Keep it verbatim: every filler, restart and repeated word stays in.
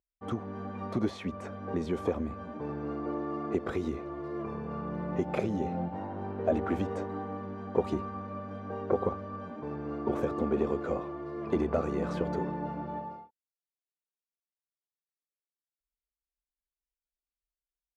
Tout, tout de suite, les yeux fermés. Et prier. Et crier. Aller plus vite. Pour qui? Pourquoi? Pour faire tomber les records. Et les barrières surtout.